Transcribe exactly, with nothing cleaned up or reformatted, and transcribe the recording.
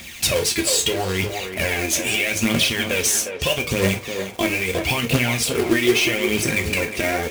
tell us a good story, as he has not shared this publicly on any other podcasts or radio shows, anything like that.